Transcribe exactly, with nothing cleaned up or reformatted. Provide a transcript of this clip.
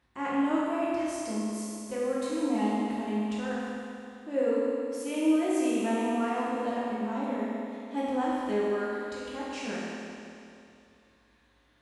At no great distance there were two men cutting turf, who, seeing Lizzie running wild with the ugly rider, had left their work to catch her.